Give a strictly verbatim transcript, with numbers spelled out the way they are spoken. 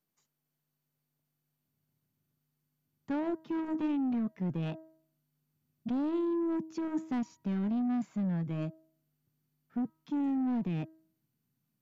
東京電力で原因を調査しておりますので、復旧まで